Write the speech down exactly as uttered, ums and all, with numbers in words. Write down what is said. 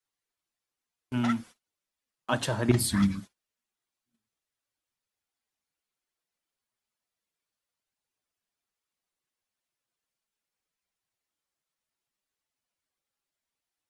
हम्म। अच्छा, हरी सिंह।